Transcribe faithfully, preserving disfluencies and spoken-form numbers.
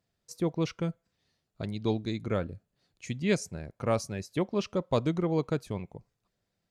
стеклышко. Они долго играли. Чудесное красное стеклышко подыгрывало котенку.